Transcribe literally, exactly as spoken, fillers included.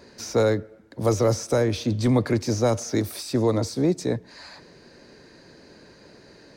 с возрастающей демократизацией всего на свете.